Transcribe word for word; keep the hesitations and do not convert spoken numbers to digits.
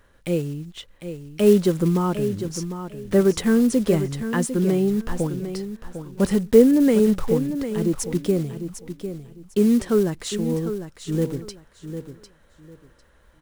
Age, age, age of the moderns, age of the moderns. There returns again returns as, the again as the main point, what had been the main point the main at its beginning, at its beginning, intellectual, intellectual liberty. liberty.